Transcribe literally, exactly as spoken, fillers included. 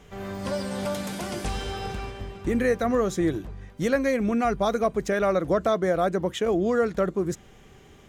இன்றைய தமிழோசையில் இலங்கையின் முன்னாள் பாதுகாப்பு செயலாளர் கோட்டாபய ராஜபக்ஷ ஊழல் தடுப்பு